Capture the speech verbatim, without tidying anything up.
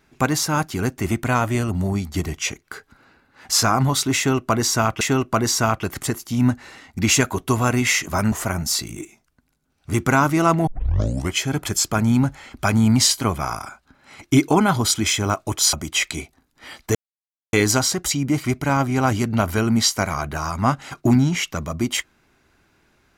padesáti lety vyprávěl můj dědeček. Sám ho slyšel padesát, padesát let předtím, když jako tovaryš van Francii. Vyprávěla mu večer před spaním paní mistrová. I ona ho slyšela od sabičky. Té zase příběh vyprávěla jedna velmi stará dáma, u níž ta babička